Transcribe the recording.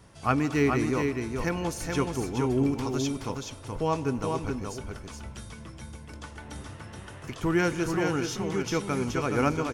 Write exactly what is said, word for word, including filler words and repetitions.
아미데일에 이어 테모스 지역도 오늘 오후 다섯 시부터 포함된다고 발표했습니다. 빅토리아주에서 오늘 신규 지역 감염자가 열한 명